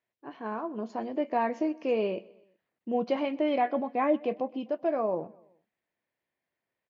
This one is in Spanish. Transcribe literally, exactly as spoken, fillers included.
Ajá, unos años de cárcel que mucha gente dirá como que, ay, qué poquito, pero